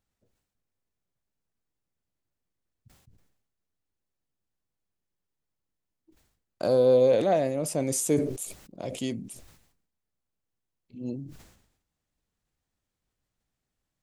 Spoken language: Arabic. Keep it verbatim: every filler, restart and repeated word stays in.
أه لا يعني مثلا الست اكيد. مم.